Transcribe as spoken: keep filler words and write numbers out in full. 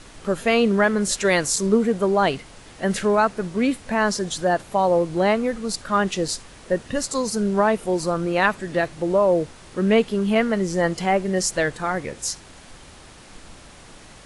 Profane remonstrance saluted the light, and throughout the brief passage that followed, Lanyard was conscious that pistols and rifles on the afterdeck below were making him and his antagonist their targets.